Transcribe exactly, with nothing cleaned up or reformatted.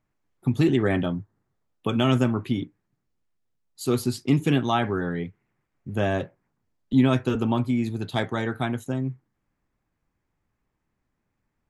completely random, but none of them repeat. So it's this infinite library that, you know, like the, the monkeys with the typewriter kind of thing.